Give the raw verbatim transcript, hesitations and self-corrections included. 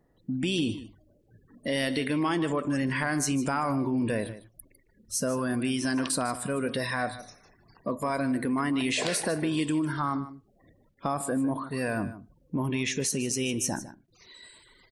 B. Uh, de gemeinde wordt naar in Herrenzien bouwen goender. So, en we zijn ook zo froh dat de Herr ook waren de gemeinde je Schwester bij je doen haben. Hoff en mocht, uh, mocht de je Schwester gesehen zijn.